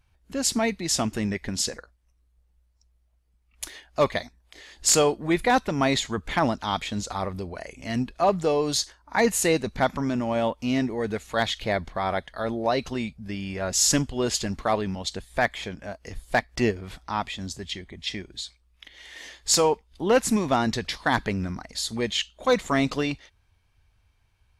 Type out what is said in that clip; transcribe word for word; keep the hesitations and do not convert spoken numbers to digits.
this might be something to consider. Okay, so we've got the mice repellent options out of the way, and of those, I'd say the peppermint oil and or the Fresh Cab product are likely the uh, simplest and probably most affection, uh, effective options that you could choose. So let's move on to trapping the mice, which quite frankly